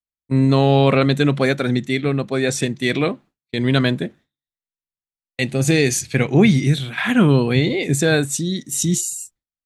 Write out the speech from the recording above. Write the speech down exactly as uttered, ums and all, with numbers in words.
No, realmente no podía transmitirlo, no podía sentirlo genuinamente. Entonces, pero uy, es raro, ¿eh? O sea, sí, sí.